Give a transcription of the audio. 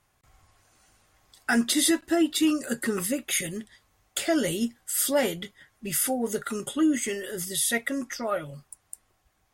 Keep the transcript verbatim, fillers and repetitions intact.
Anticipating a conviction, Kelly fled before the conclusion of the second trial.